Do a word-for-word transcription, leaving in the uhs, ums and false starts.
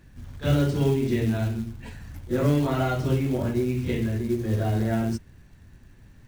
galatoomii jennaan yeroo maaraatoonii mo'anii kennanii meedaaliyaan